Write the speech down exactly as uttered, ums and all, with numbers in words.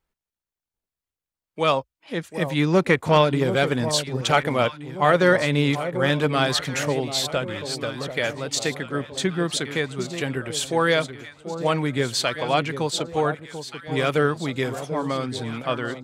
Well, if, if you look at quality of evidence, we're talking about, are there any randomized controlled studies that look at, let's take a group, two groups of kids with gender dysphoria. One, we give psychological support. The other, we give hormones and other